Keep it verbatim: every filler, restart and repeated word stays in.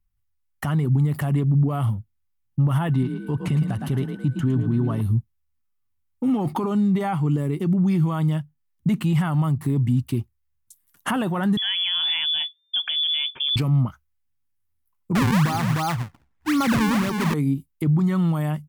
ka a na-egbunyekarị egbugbu ahụ mgbe ha dị oke ntakịrị ịtụ egwu ịwa ihu. Ụmụ okoro ndị ahụ lere egbugbu ihu anya dịka ihe ama nke obi ike. Ha lekwara ndị jọ mma. Ruo mgbe ahụ mmadụ ndị na-ekwebeghị egbunye nwa ya